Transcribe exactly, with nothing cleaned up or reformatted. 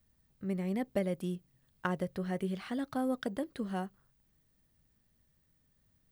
من عنب بلدي، أعددت هذه الحلقة وقدمتها